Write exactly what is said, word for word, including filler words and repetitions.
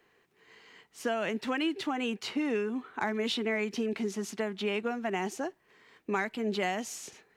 So in twenty twenty-two, our missionary team consisted of Diego and Vanessa, Mark and Jess,